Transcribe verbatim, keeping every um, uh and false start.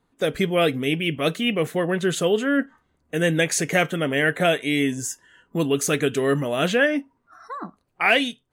that people are like, maybe Bucky before Winter Soldier, and then next to Captain America is what looks like Adora Milaje. Huh. I